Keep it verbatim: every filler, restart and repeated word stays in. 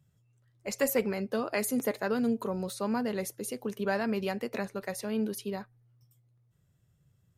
Este segmento es insertado en un cromosoma de la especie cultivada mediante translocación inducida.